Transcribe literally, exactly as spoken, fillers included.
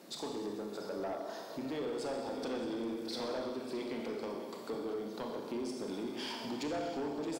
ಇಸ್ಕೊಂಡಿದೆ ಅಂತಕ್ಕಲ್ಲ. ಹಿಂದೆ ಎರಡು ಸಾವಿರದ ಹತ್ತರಲ್ಲಿ ಸೌರ ವಿದ್ಯುತ್ ಏಕೆಂಟ್ರಿಕ ಇಂಥ ಕೇಸ್ನಲ್ಲಿ ಗುಜರಾತ್ ಕೋರ್ಟ್ನಲ್ಲಿ